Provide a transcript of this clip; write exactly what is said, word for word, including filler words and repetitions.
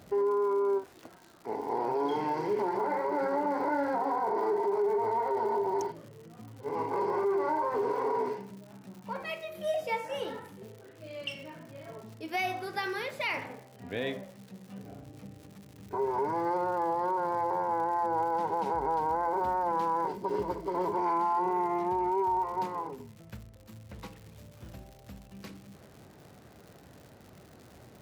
Como é difícil assim? E veio do tamanho certo. Veio.